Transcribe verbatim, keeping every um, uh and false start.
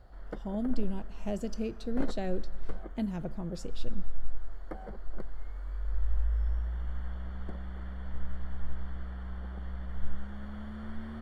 home, do not hesitate to reach out and have a conversation.